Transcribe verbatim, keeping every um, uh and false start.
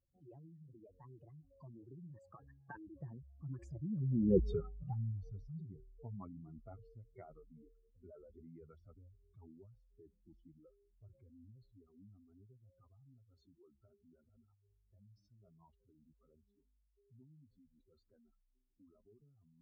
Hi ha una alegria tan gran com obrir una escola, tan vital com accedir a un metge, tan necessària com alimentar-se cada dia. L'alegria de saber que ho has fet possible, perquè només hi ha una manera d'acabar amb la desigualtat i ha d'anar. Pensa la nostra indiferència. No ens giris l'esquena. Col·labora amb